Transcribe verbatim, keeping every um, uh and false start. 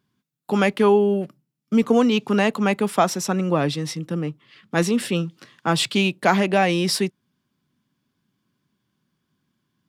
como é que eu me comunico, né? Como é que eu faço essa linguagem, assim, também. Mas, enfim, acho que carregar isso e